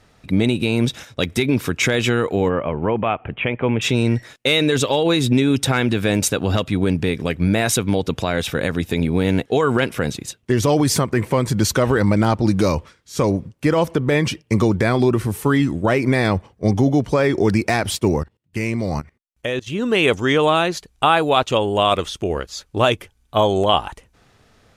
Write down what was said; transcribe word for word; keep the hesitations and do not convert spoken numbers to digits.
mini games like digging for treasure or a robot Pachinko machine. And there's always new timed events that will help you win big, like massive multipliers for everything you win, or rent frenzies. There's always something fun to discover in Monopoly Go. So get off the bench and go download it for free right now on Google Play or the App Store. Game on. As you may have realized, I watch a lot of sports, like a lot.